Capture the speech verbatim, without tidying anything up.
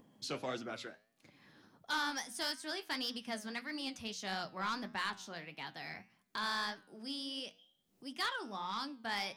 so far as a Bachelorette? Um, so it's really funny because whenever me and Tayshia were on The Bachelor together, uh, we we got along, but